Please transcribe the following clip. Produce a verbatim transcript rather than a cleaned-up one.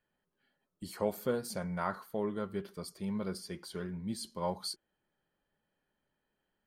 Ich hoffe, sein Nachfolger wird das Thema des sexuellen Missbrauchs